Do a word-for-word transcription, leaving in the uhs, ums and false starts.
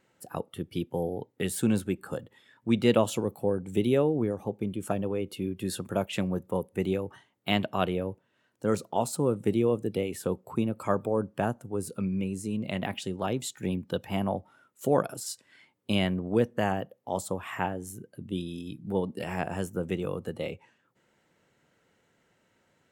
out to people as soon as we could. We did also record video. We are hoping to find a way to do some production with both video and audio. There's also a video of the day. So Queen of Cardboard, Beth, was amazing and actually live streamed the panel for us. And with that also has the, well, has the video of the day.